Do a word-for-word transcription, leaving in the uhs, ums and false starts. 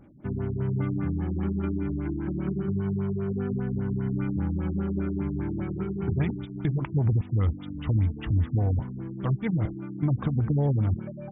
The date is October the first, twenty twenty-four. I'll give that knock at the door now.